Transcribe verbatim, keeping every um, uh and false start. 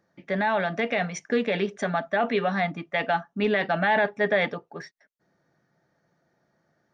näol on tegemist kõige lihtsamate abivahenditega, millega määratleda edukust.